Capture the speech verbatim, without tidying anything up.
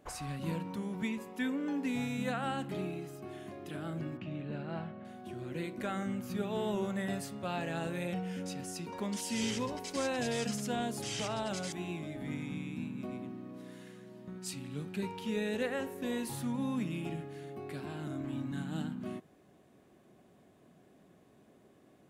Si ayer tuviste un día gris, tranquila, yo haré canciones para ver si así consigo fuerzas para vivir. Si lo que quieres es huir, camina.